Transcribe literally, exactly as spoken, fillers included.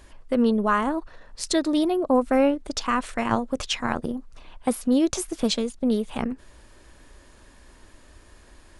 The meanwhile stood leaning over the taffrail with Charlie, as mute as the fishes beneath him.